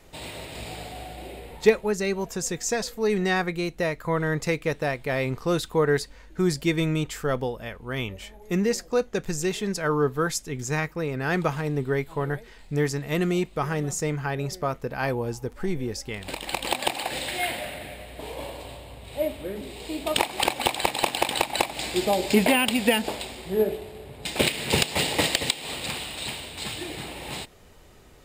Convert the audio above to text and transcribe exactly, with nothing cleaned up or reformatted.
Jet was able to successfully navigate that corner and take at that guy in close quarters who's giving me trouble at range. In this clip, the positions are reversed exactly and I'm behind the gray corner and there's an enemy behind the same hiding spot that I was the previous game. He's down, he's down.